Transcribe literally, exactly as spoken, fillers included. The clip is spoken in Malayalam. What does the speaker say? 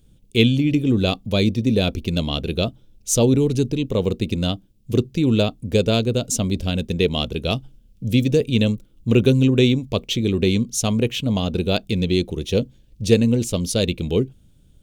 എൽ ഇ ഡികളുള്ള വൈദ്യുതി ലാഭിക്കുന്ന മാതൃക, സൗരോർജ്ജത്തിൽ പ്രവർത്തിക്കുന്ന വൃത്തിയുള്ള ഗതാഗത സംവിധാനത്തിന്റെ മാതൃക, വിവിധ ഇനം മൃഗങ്ങളുടെയും പക്ഷികളുടെയും സംരക്ഷണ മാതൃക എന്നിവയെക്കുറിച്ച് ജനങ്ങൾ സംസാരിക്കുമ്പോൾ